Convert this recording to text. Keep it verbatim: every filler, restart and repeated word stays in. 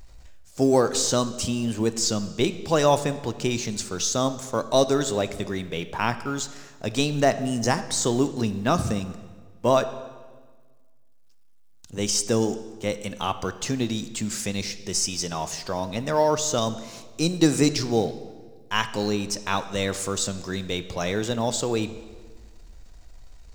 For some teams with some big playoff implications for some, for others like the Green Bay Packers, a game that means absolutely nothing, but they still get an opportunity to finish the season off strong. And there are some individual accolades out there for some Green Bay players, and also a